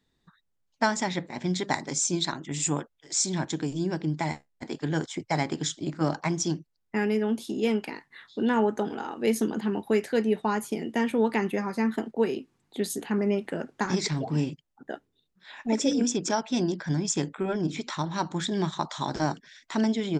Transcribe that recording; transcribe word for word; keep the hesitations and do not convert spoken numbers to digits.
当下是百分之百的欣赏，就是说欣赏这个音乐给你带来的一个乐趣，带来的一个一个安静。还有那种体验感，那我懂了，为什么他们会特地花钱，但是我感觉好像很贵，就是他们那个大非常贵。的。而且有些胶片，你可能有些歌儿你去淘的话不是那么好淘的，他们就是有